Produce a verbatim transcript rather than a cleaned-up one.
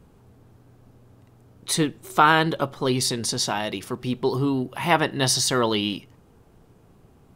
to find a place in society for people who haven't necessarily